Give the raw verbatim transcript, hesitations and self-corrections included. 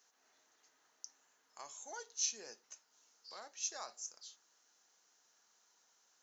а хочет пообщаться